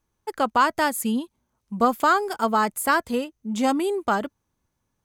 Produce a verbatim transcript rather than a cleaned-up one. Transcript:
કપાતા સિંહ બફાંગ અવાજ સાથે જમીન પર